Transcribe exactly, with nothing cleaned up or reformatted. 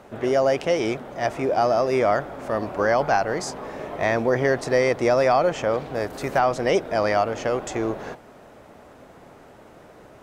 B L A K E F U L L E R from Braille Batteries, and we're here today at the L A Auto Show, the two thousand eight L A Auto Show, to